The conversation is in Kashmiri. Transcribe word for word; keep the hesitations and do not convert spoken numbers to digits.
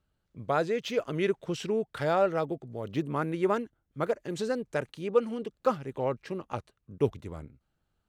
بعضے چھِ امیر خسرو خیال راگُک موجد ماننہٕ یِوان، مگر أمۍ سٕنٛزن ترکیبن ہُنٛد کانٛہہ ریکارڈ چھُنہٕ اتھ ڈوٚکھ دِوان۔